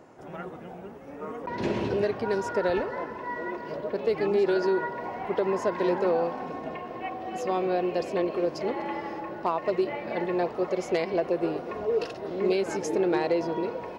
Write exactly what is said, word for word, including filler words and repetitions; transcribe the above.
అందరికీ నమస్కారాలు. ప్రత్యేకంగా ఈరోజు కుటుంబ సభ్యులతో స్వామివారిని దర్శనానికి కూడా వచ్చినాం. పాపది అంటే నా కూతురు స్నేహలతది మే సిక్స్త్న మ్యారేజ్ ఉంది.